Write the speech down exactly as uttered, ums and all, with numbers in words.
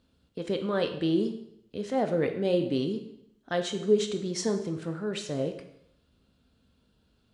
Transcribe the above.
If it might be, if ever it may be, I should wish to be something for her sake.